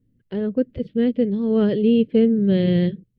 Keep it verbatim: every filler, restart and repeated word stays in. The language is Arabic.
انا كنت سمعت ان هو ليه فيلم